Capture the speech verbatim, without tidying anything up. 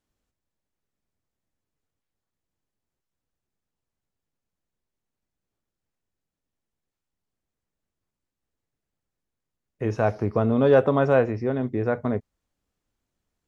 Exacto, y cuando uno ya toma esa decisión empieza a conectar.